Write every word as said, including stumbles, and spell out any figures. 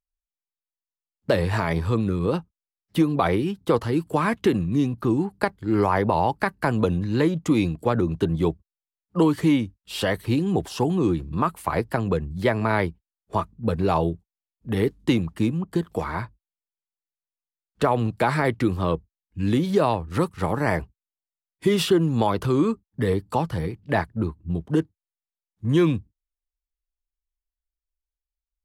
Tệ hại hơn nữa, chương bảy cho thấy quá trình nghiên cứu cách loại bỏ các căn bệnh lây truyền qua đường tình dục đôi khi sẽ khiến một số người mắc phải căn bệnh giang mai hoặc bệnh lậu để tìm kiếm kết quả. Trong cả hai trường hợp, lý do rất rõ ràng: hy sinh mọi thứ để có thể đạt được mục đích. Nhưng